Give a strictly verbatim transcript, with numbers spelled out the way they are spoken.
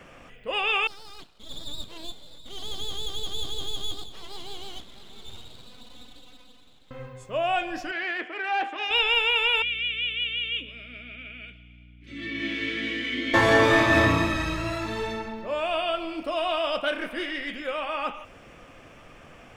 Tanto perfidia